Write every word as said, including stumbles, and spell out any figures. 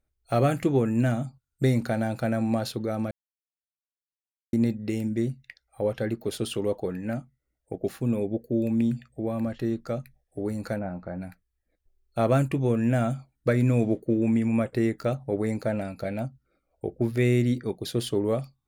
Abantu bonna benkanankana mu maaso g'amateeka balina eddembe awatali kusosolwa kwonna okufuna obukuumi obw'amateeka obwenkanankana. Abantu bonna balina obukuumi mu mateeka obwenkanankana okuva eri okusosolwa